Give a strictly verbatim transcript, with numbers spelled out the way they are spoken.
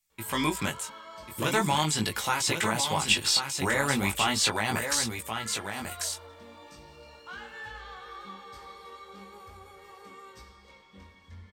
For movement. Leather moms into classic Leather dress watches, classic rare dress and refined watches, ceramics. Rare and refined ceramics.